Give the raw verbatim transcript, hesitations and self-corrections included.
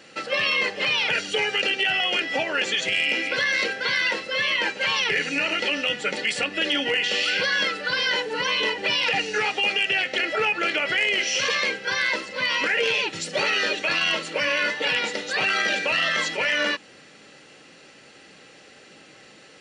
SquarePants! Absorbent and yellow and porous is he. SpongeBob SquarePants! If nautical nonsense be something you wish, SpongeBob SquarePants! Then drop on the deck and flop like a fish. SpongeBob SquarePants! Ready? SpongeBob SquarePants! SpongeBob SquarePants!